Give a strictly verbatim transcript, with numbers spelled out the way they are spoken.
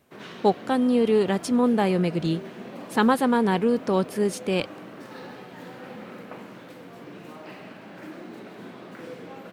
北韓による拉致問題をめぐり、さまざまなルートを通じて